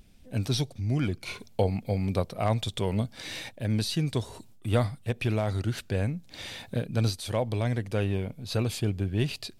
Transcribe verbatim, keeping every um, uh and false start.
En het is ook moeilijk om, om dat aan te tonen. En misschien toch, ja, heb je lage rugpijn, eh, dan is het vooral belangrijk dat je zelf veel beweegt